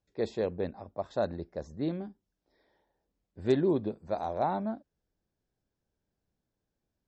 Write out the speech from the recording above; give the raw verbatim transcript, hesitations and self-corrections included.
קשר בין ארפחשד לכסדים, ולוד וארם,